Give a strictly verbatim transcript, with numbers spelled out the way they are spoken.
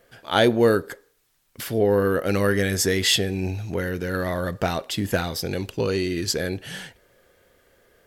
I work for an organization where there are about two thousand employees, and